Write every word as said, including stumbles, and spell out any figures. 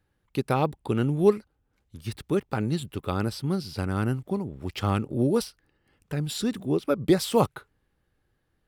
کتاب کٕنن وول یتھ پٲٹھۍ پننس دکانس منٛز زنانن کُن وچھان اوس تمہ سۭتۍ گوس بہٕ بے سۄکھ۔